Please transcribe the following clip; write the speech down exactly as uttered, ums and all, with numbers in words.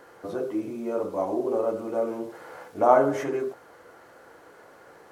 يربعون رجلا لا يشرك